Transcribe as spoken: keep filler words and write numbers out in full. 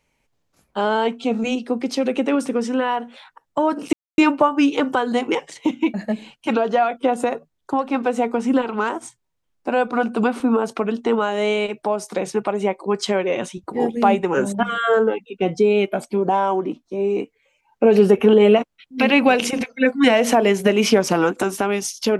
Ay, qué rico, qué chévere que te guste cocinar. O tiempo a mí en pandemia, que no hallaba qué hacer, como que empecé a cocinar más, pero de pronto me fui más por el tema de postres, me parecía como chévere, así Qué como pay de rico. manzana, que galletas, que brownie, que rollos de canela, pero igual Rico. siento que la comida de sal es deliciosa, ¿no? Entonces también es chévere